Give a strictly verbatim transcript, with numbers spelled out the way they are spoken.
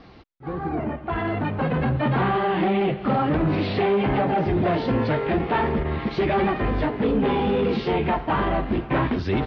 Chega na frente, a primeira chega para ficar. Z